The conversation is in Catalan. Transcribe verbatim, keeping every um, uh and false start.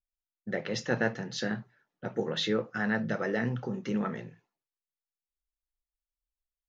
D'aquesta data ençà, la població ha anat davallant contínuament.